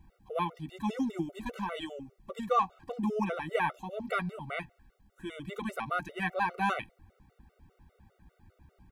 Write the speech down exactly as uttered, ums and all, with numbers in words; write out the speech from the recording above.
เพราะว่าบางทีพี่ก็ยุ่งอยู่พี่ก็ถ่ายอยู่พี่ก็ต้องดูหลายๆอย่างพร้อมกันนี่หรอไหมคือพี่ก็ไม่สามารถจะแยกลากได้